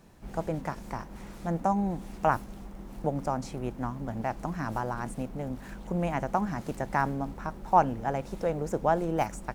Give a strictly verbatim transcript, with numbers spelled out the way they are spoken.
ก็เป็นกะกะมันต้องปรับวงจรชีวิตเนาะเหมือนแบบต้องหาบาลานซ์นิดนึงคุณเมย์อาจจะต้องหากิจกรรมพักผ่อนหรืออะไรที่ตัวเองรู้สึกว่ารีแลกซ์